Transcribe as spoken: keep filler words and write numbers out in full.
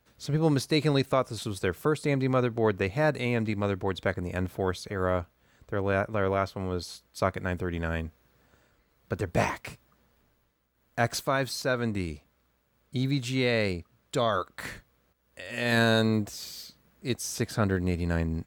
Some people mistakenly thought this was their first A M D motherboard. They had A M D motherboards back in the Enforce era. Their, la their last one was Socket nine thirty-nine. But they're back. X five seventy, E V G A, Dark, and it's six hundred eighty-nine